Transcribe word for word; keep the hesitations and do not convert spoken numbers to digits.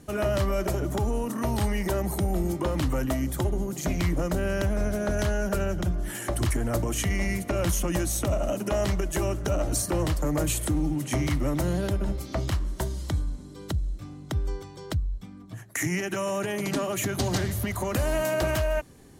نبده پر رو میگم خوبم ولی تو جیبمه، تو که نباشی دستای سردم به جا دستاتمش تو جیبمه. کیه داره این عاشق و حیف میکنه؟